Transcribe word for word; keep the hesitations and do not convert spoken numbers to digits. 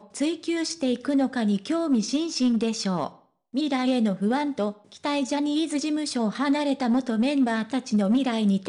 追求していくのかに興味津々でしょう。未来への不安と期待。ジャニーズ事務所を離れた元メンバーたちの未来に